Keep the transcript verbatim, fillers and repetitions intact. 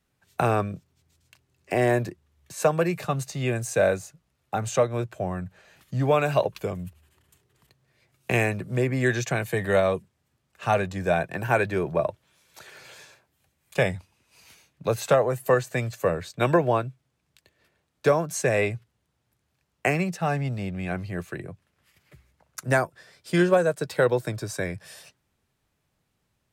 Um, and somebody comes to you and says, I'm struggling with porn. You want to help them. And maybe you're just trying to figure out how to do that and how to do it well. Okay, let's start with first things first. Number one, don't say, anytime you need me, I'm here for you. Now, here's why that's a terrible thing to say.